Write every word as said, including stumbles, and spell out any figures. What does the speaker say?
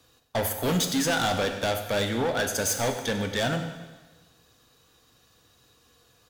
Aufgrund dieser Arbeit darf Bayeux als das Haupt der modernen